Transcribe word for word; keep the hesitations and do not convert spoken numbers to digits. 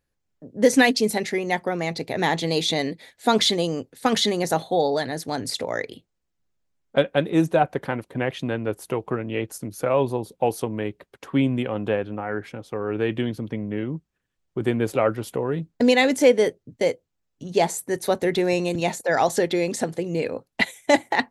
this nineteenth century necromantic imagination functioning functioning as a whole and as one story. And, and is that the kind of connection then that Stoker and Yeats themselves also make between the undead and Irishness, or are they doing something new within this larger story? I mean, I would say that that yes, that's what they're doing, and yes, they're also doing something new.